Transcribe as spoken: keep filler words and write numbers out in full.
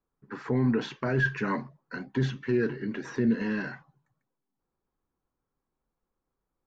He performed a space jump and disappeared into thin air.